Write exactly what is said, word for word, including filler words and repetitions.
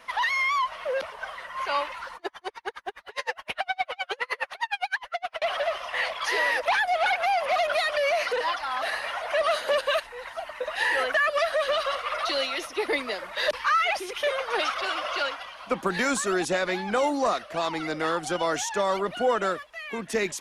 So. Julie, you're scaring them. I'm scared. Wait, Julie, Julie. The producer is having no luck calming the nerves of our star reporter, who takes